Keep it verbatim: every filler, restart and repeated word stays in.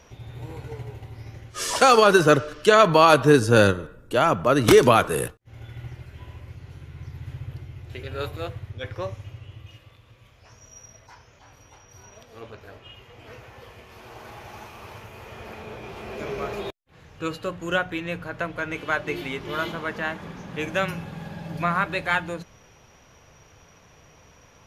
क्या बात है सर, क्या बात है सर, क्या बात, ये बात है। ठीक है दोस्तों, गटको दोस्तों पूरा पीने खत्म करने के बाद देख लीजिए थोड़ा सा बचा है, एकदम महा बेकार दोस्त।